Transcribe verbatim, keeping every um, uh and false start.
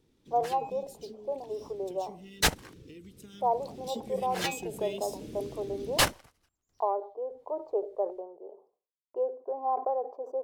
वरना जेल ठीक से नहीं खुलेगा। चालीस मिनट के बाद हम कुकर का ढक्कन खोलेंगे और केक को चेक कर लेंगे। केक तो यहाँ पर अच्छे से